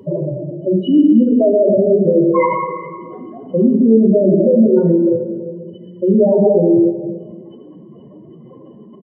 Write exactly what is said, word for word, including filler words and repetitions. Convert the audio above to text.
And she's beautiful and amazing. And you stand there and film the night, and you ask them,